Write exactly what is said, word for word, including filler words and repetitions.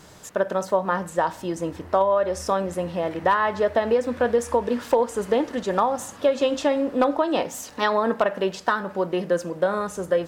para transformar desafios em vitórias, sonhos em realidade e até mesmo para descobrir forças dentro de nós que a gente não conhece. É um ano para acreditar no poder das mudanças, da